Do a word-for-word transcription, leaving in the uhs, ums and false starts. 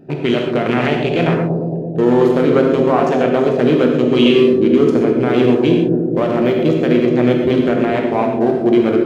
Fill up करना है, ठीक है ना। तो सभी बच्चों को आशा करता हूँ कि सभी बच्चों को ये वीडियो समझ में आई होगी और हमें किस तरीके से हमें फिल करना है फॉर्म को पूरी मदद